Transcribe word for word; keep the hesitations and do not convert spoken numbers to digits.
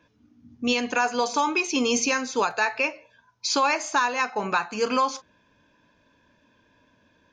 Mientras los zombies inician su ataque, Zoe sale a combatirlos